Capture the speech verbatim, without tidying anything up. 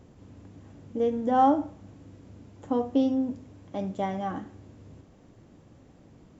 Lindell Tobin and Janna